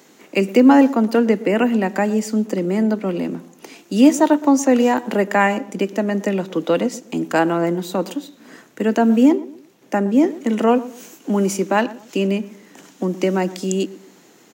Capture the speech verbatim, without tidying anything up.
El tema del control de perros en la calle es un tremendo problema y esa responsabilidad recae directamente en los tutores, en cada uno de nosotros, pero también, también el rol municipal tiene un tema aquí